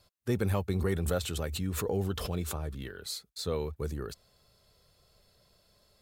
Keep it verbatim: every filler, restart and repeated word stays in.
They've been helping great investors like you for over twenty-five years. So whether you're a